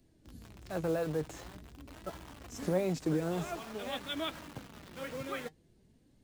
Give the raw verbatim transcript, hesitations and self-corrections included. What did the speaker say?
That's a little bit strange, to be honest.